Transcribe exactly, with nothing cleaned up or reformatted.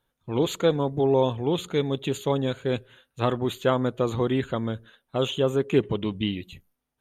Лускаємо було, лускаємо ті соняхи з гарбузцями та з горіхами, аж язики подубіють.